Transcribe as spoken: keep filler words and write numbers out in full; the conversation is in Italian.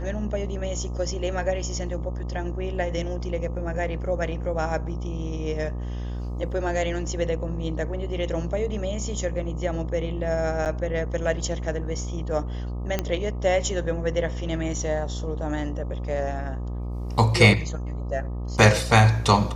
almeno un paio di mesi, così lei magari si sente un po' più tranquilla ed è inutile che poi magari prova, riprova abiti eh, e poi magari non si vede convinta. Quindi io direi tra un paio di mesi ci organizziamo per, il, per, per la ricerca del vestito, mentre io e te ci dobbiamo vedere a fine mese assolutamente, perché io ho Ok, bisogno di te. Sì. perfetto.